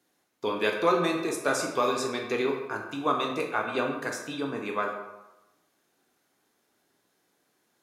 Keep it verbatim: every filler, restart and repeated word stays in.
Donde actualmente está situado el cementerio, antiguamente había un castillo medieval.